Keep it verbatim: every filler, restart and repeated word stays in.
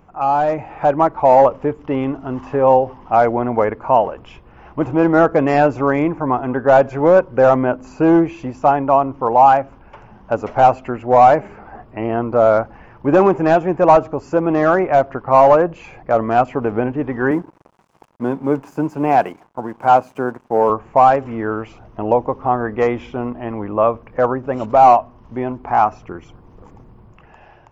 I had my call at fifteen until I went away to college. Went to Mid-America Nazarene for my undergraduate. There I met Sue. She signed on for life as a pastor's wife. And uh, we then went to Nazarene Theological Seminary after college, got a Master of Divinity degree, moved to Cincinnati, where we pastored for five years in a local congregation, and we loved everything about being pastors.